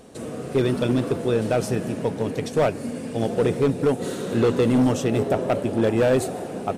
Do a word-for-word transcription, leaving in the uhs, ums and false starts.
que eventualmente pueden darse de tipo contextual, como por ejemplo lo tenemos en estas particularidades